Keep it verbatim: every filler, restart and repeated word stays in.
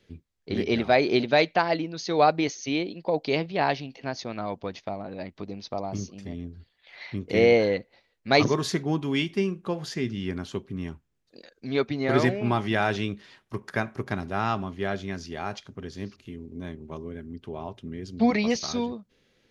Ele, ele Legal. vai ele vai estar ali no seu A B C em qualquer viagem internacional, pode falar, aí podemos falar assim, né? Entendo. Entendo. É, mas Agora, o segundo item, qual seria, na sua opinião? minha Por exemplo, opinião, uma viagem para o Canadá, uma viagem asiática, por exemplo, que, né, o valor é muito alto mesmo por de passagem. isso.